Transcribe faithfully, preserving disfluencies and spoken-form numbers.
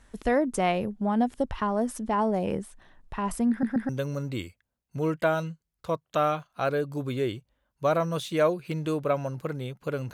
The third day, one of the palace valets, passing her मोनदोंमोनदि Multan, ठट्टा आरो गुबैयै वाराणसीआव हिन्दू ब्राह्मणफोरनि फोरोंथाय